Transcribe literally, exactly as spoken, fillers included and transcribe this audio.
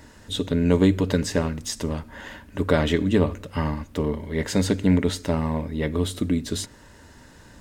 co ten nový potenciál lidstva dokáže udělat. A to, jak jsem se k němu dostal, jak ho studuji, co